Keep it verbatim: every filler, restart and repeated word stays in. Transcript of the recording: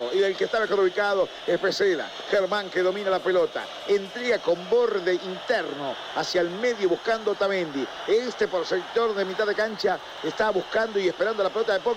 Y el que está mejor ubicado es Pesela. Germán que domina la pelota. Entrega con borde interno hacia el medio buscando Otamendi. Este por sector de mitad de cancha está buscando y esperando la pelota de Pogba.